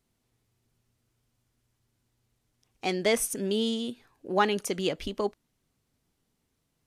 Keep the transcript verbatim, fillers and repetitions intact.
And this me wanting to be a people